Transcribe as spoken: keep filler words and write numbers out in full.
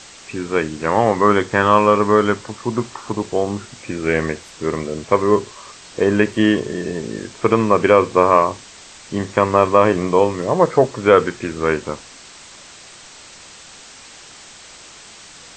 pizza yiyeceğim ama böyle kenarları böyle pufuduk pufuduk olmuş bir pizza yemek istiyorum dedim. Tabii o eldeki fırınla biraz daha imkanlar dahilinde olmuyor ama çok güzel bir pizzaydı.